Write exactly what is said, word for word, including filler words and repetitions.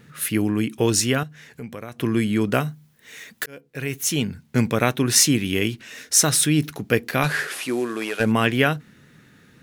fiul lui Ozia, împăratul lui Iuda, că Rețin, împăratul Siriei, s-a suit cu Pecah, fiul lui Remalia,